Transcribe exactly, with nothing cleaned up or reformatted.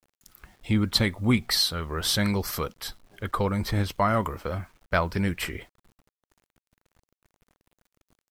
He would take weeks over a single foot, according to his biographer, Baldinucci.